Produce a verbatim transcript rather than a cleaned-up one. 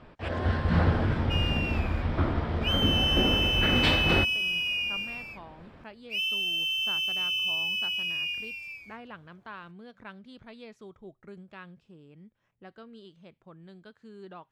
เป็นพระแม่ของพระเยซูศาสดาของศาสนาคริสต์ได้หลั่งน้ำตาเมื่อครั้งที่พระเยซูถูกตรึงกางเขนแล้วก็มีอีกเหตุผลหนึ่งก็คือดอก